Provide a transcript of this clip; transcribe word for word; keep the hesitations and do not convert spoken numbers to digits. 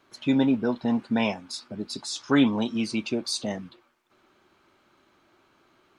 Too many built-in commands, but it's extremely easy to extend.